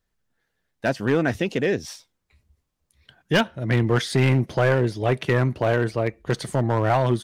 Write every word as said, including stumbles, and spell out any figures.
that's real, and I think it is. Yeah, I mean, we're seeing players like him, players like Christopher Morel, who's